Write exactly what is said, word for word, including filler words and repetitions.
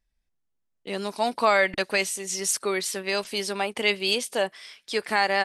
Eu não concordo com esses discursos, viu? Eu fiz uma entrevista que o cara